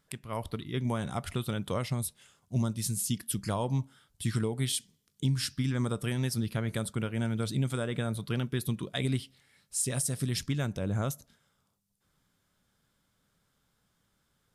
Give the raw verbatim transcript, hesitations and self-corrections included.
gebraucht oder irgendwo einen Abschluss oder eine Torchance, um an diesen Sieg zu glauben. Psychologisch im Spiel, wenn man da drinnen ist, und ich kann mich ganz gut erinnern, wenn du als Innenverteidiger dann so drinnen bist und du eigentlich sehr, sehr viele Spielanteile hast.